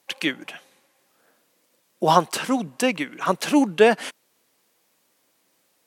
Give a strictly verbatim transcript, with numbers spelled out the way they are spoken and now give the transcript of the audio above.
Gud. Och han trodde Gud. Han trodde